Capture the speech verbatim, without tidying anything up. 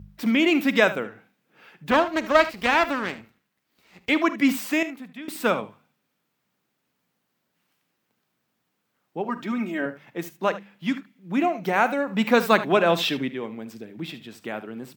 to meeting together. Don't neglect gathering. It would be sin to do so. What we're doing here is like, you. we don't gather because like, what else should we do on Wednesday? We should just gather in this